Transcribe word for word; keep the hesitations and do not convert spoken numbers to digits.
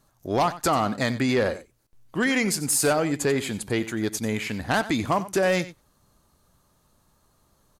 Locked On N B A. Greetings and salutations, Patriots Nation. Happy Hump Day.